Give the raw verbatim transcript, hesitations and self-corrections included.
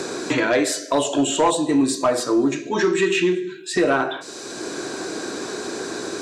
reais aos consórcios intermunicipais de saúde, cujo objetivo será